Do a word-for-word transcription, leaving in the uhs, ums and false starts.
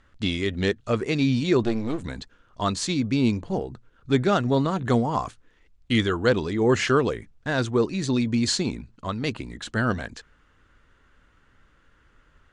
D. Admit of any yielding movement. On C being pulled, the gun will not go off, either readily or surely, as will easily be seen on making experiment.